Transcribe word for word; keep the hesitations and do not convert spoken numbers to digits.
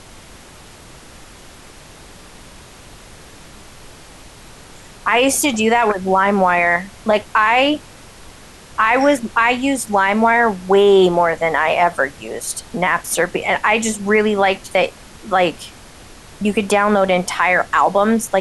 I used to do that with LimeWire. Like I, I was, I used LimeWire way more than I ever used Napster, and I just really liked that. Like, you could download entire albums. Like.